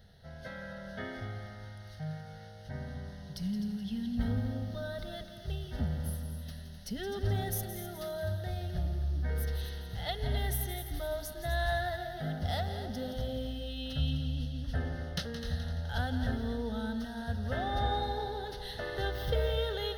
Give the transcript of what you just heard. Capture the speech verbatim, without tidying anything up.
Do you know what it means to miss New Orleans and miss it most night and day? I know I'm not wrong. The feeling